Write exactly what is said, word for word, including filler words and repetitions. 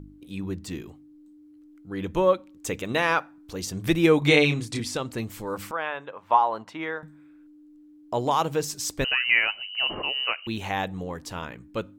you would do. Read a book, take a nap, play some video games, do something for a friend, volunteer. A lot of us spent we had more time, but